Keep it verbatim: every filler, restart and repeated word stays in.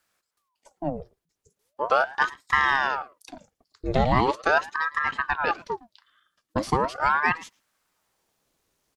Udah lah, itu strategi tertentu. Mas Mas